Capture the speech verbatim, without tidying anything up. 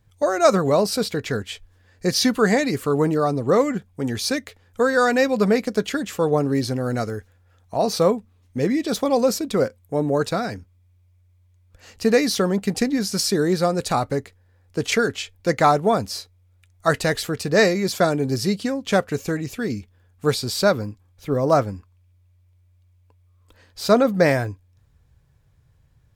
or another WELS sister church. It's super handy for when you're on the road, when you're sick, or you're unable to make it to church for one reason or another. Also, maybe you just want to listen to it one more time. Today's sermon continues the series on the topic, The Church That God Wants. Our text for today is found in Ezekiel chapter thirty-three, verses seven through eleven. Son of man,